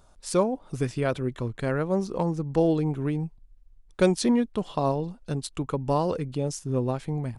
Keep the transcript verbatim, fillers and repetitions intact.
So the theatrical caravans on the bowling green continued to howl and to cabal against the laughing man.